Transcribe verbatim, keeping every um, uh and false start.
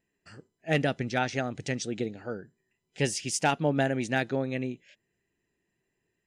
end up in Josh Allen potentially getting hurt because he stopped momentum. He's not going any.